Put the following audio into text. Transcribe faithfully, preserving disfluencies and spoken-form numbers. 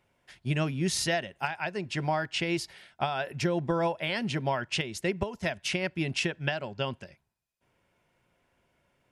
You know, you said it. I, I think Ja'Marr Chase, uh, Joe Burrow and Ja'Marr Chase, they both have championship medal, don't they?